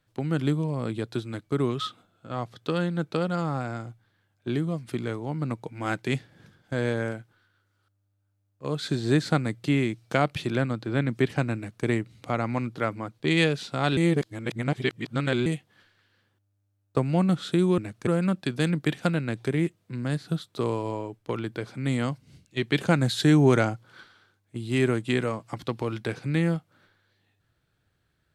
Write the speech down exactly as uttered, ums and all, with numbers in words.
Πούμε λίγο για τους νεκρούς. Αυτό είναι τώρα ε, λίγο αμφιλεγόμενο κομμάτι. Ε, όσοι ζήσαν εκεί, κάποιοι λένε ότι δεν υπήρχαν νεκροί παρά μόνο τραυματίες, άλλοι το μόνο σίγουρο νεκρό είναι ότι δεν υπήρχαν νεκροί μέσα στο Πολυτεχνείο. Υπήρχαν σίγουρα γύρω γύρω από το Πολυτεχνείο